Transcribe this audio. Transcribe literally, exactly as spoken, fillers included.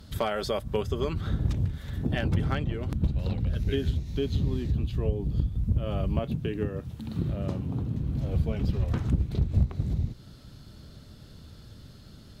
Fires off both of them, and behind you, a dig digitally controlled, uh, much bigger um, uh, flamethrower.